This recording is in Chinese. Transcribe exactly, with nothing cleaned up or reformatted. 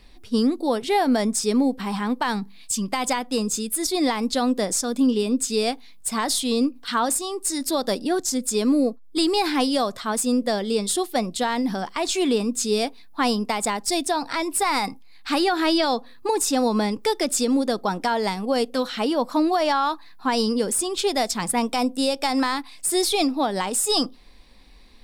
苹果热门节目排行榜，请大家点击资讯栏中的收听连结，查询陶心制作的优质节目，里面还有陶心的脸书粉专和 I G 连结，欢迎大家追踪按赞。还有还有，目前我们各个节目的广告栏位都还有空位哦，欢迎有兴趣的厂商干爹干妈私讯或来信。